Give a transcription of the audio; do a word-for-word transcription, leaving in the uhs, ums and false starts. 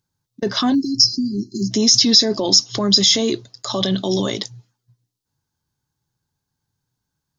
The convex field of these two circles forms a shape called an oloid.